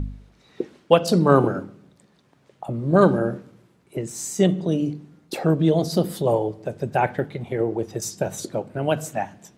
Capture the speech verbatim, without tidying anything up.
What's a murmur? A murmur is simply turbulence of flow that the doctor can hear with his stethoscope. Now what's that?